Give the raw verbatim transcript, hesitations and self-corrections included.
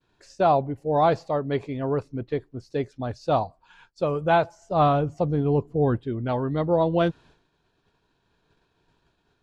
Excel before I start making arithmetic mistakes myself. So that's uh, something to look forward to. Now remember on Wednesday,